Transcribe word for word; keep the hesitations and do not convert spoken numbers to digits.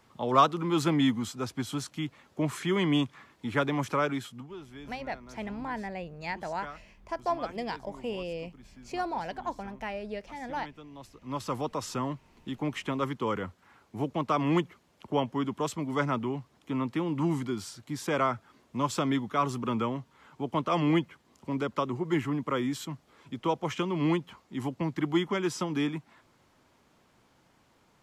ao lado dos meus amigos, das pessoas que confiam em mim e já demonstraram isso duas vezes ไม่แบบใช้น้ำมันอะไรอย่างเงี้ยแต่ว่าถ้าต้มกับนึ่งอ่ะโอเคเชื่อหมอแล้วก็ออกกำลังกายเยอะแค่นั้นแหละ nossa votação e conquistando a vitória. Vou contar muito com o apoio do próximo governador, que não tenham dúvidas que será nosso amigo Carlos Brandão. Vou contar muito com o deputado Rubem Júnior para isso e estou apostando muito e vou contribuir com a eleição dele